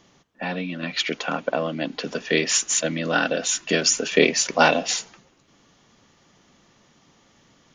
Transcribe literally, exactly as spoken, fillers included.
Adding an extra top element to the face semilattice gives the face lattice.